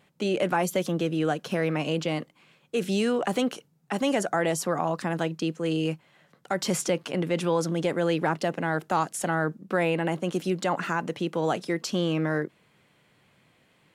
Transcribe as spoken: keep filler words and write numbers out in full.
the advice they can give you, like Carrie, my agent, if you, I think, I think as artists, we're all kind of like deeply artistic individuals and we get really wrapped up in our thoughts and our brain. And I think if you don't have the people like your team or